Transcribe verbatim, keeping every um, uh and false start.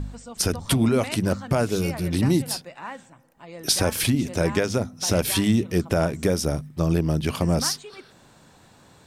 cette douleur qui n'a pas de, de limite. Sa fille est à Gaza, sa fille est à Gaza, dans les mains du Hamas.